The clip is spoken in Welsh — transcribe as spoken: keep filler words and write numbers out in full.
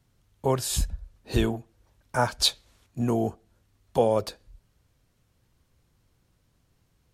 Wrth, hyw, at, nhw, bod.